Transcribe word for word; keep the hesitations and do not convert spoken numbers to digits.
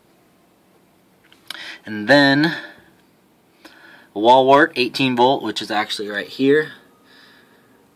And then wall wart eighteen volt, which is actually right here.